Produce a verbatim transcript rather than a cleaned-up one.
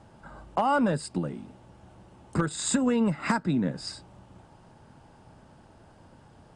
honestly pursuing happiness.